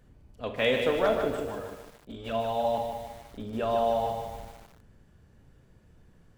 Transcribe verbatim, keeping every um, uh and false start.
Okay, it's a reference word. Y'all, y'all.